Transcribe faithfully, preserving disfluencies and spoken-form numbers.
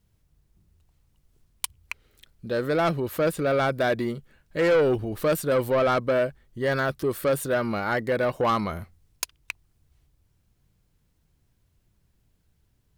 Ɖevi la ʋu fesre la da ɖi eye wòʋu fesrevɔ la be yenato fesre me age ɖe xɔa me.